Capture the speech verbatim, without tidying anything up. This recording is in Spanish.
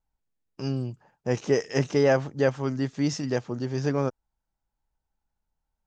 Mm, es que, es que ya, ya fue difícil, ya fue difícil cuando...